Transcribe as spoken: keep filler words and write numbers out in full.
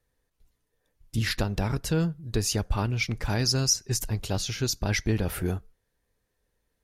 Die Standarte des japanischen Kaisers ist ein klassisches Beispiel dafür.